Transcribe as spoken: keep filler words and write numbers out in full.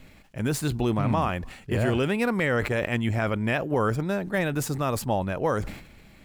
And this just blew my mm. mind. If yeah. you're living in America and you have a net worth, and then, granted, this is not a small net worth,